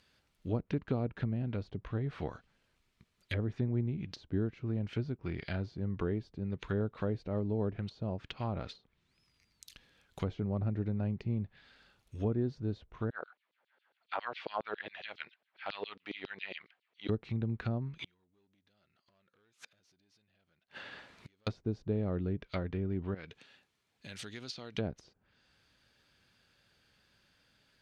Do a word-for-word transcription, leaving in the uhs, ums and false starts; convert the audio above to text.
What did God command us to pray for? Everything we need, spiritually and physically, as embraced in the prayer Christ our Lord himself taught us. Question one hundred nineteen. What is this prayer? Our Father in heaven, hallowed be your name. Your kingdom come, your will be done, on earth as it is in heaven. Give us this day our late our daily bread, and forgive us our debts,